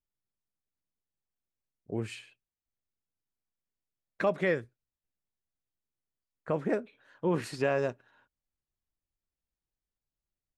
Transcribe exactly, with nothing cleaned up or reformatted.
Ush. Cuphead. Cuphead. Ush, ya, ya.